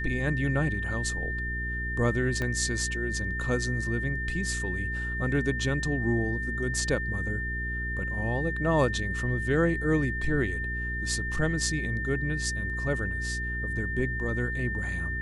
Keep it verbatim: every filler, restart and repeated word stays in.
happy and united household, brothers and sisters and cousins living peacefully under the gentle rule of the good stepmother, but all acknowledging from a very early period the supremacy in goodness and cleverness of their big brother Abraham.